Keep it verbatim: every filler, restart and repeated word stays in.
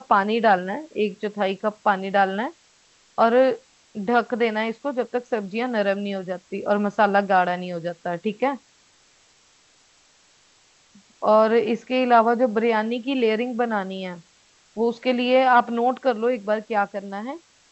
पानी डालना है, एक चौथाई कप पानी डालना है और ढक देना है इसको जब तक सब्जियां नरम नहीं हो जाती और मसाला गाढ़ा नहीं हो जाता। ठीक है। और इसके अलावा जो बिरयानी की लेयरिंग बनानी है वो उसके लिए आप नोट कर लो एक बार क्या करना है।